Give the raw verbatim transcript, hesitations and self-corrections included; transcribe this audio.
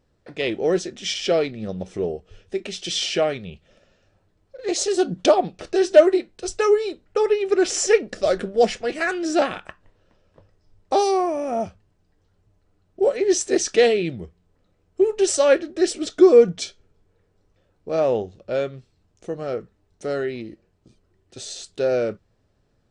game, or is it just shiny on the floor? I think it's just shiny. This is a dump. There's no need, there's no need, not even a sink that I can wash my hands at. Ah, what is this game? Who decided this was good? Well, um, from a very disturbed